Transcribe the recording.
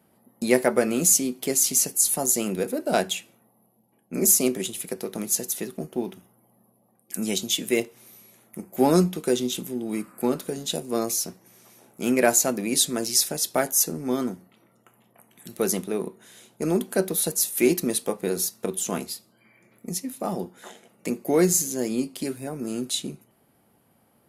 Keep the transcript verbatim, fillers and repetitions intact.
e acaba nem se, quer se satisfazendo. É verdade. Nem sempre a gente fica totalmente satisfeito com tudo. E a gente vê o quanto que a gente evolui, o quanto que a gente avança. É engraçado isso, mas isso faz parte do ser humano. Por exemplo, eu, eu nunca estou satisfeito com minhas próprias produções. Eu sempre falo, tem coisas aí que eu realmente